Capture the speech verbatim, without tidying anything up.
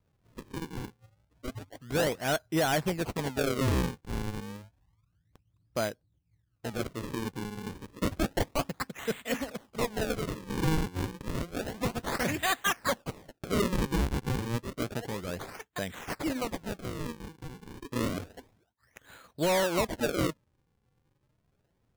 Great. Uh, yeah, I think it's going to go. But. Thanks. Well, let's.